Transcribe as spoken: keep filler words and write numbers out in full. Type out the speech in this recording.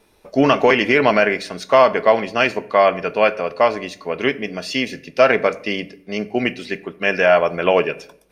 Kuna Coili firmamärgiks on skaab ja kaunis naisvokaal, mida toetavad kaasakiskuvad rütmid, massiivsed kitarripartiid ning kummituslikult meeldejäävad meloodiad.